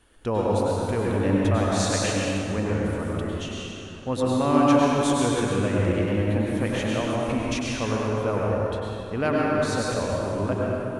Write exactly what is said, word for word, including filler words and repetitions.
Doors that filled an entire section of window frontage was a large oval-skirted lady in a confection of peach-coloured velvet, elaborately set off with leather.